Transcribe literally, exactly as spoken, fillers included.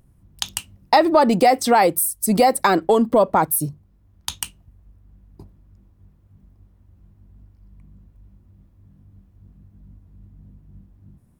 Everybody gets rights to get and own property.